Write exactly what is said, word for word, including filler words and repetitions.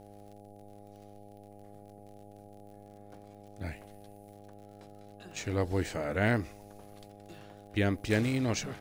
Dai. Ce la puoi fare, eh? Pian pianino, cioè,